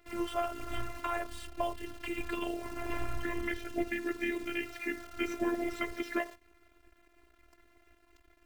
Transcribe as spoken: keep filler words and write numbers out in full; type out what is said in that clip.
Fuel silence. I have spotted kitty galore. Your mission will be revealed at H Q. This world will self-destruct.